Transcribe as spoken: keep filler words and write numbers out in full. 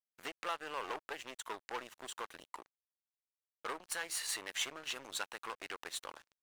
vyplavilo loupežnickou polívku z kotlíku. Rumcajs si nevšiml, že mu zateklo i do pistole.